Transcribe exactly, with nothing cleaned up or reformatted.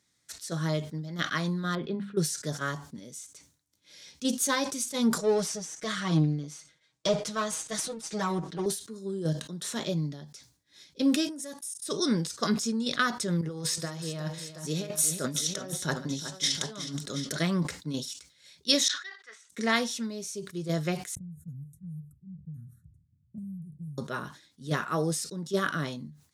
zu halten, wenn er einmal in Fluss geraten ist. Die Zeit ist ein großes Geheimnis, etwas, das uns lautlos berührt und verändert. Im Gegensatz zu uns kommt sie nie atemlos daher. Sie hetzt und stolpert nicht, stürmt und drängt nicht. Ihr Schritt ist gleichmäßig wie der Wechsel. Ja aus und ja ein.